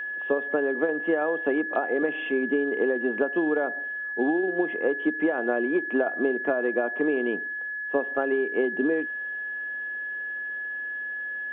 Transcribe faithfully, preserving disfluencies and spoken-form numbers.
Sostna l-Gvern tiegħu se jibqa' imexxi din il-leġislatura u hu mhux qed jippjana li jitlaq mill-kariga kmieni. Sostna li d-dmir